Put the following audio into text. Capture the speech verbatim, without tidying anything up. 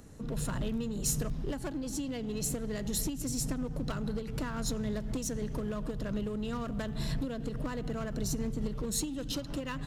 Lo può fare il Ministro. La Farnesina e il Ministero della Giustizia si stanno occupando del caso nell'attesa del colloquio tra Meloni e Orban, durante il quale però la Presidente del Consiglio cercherà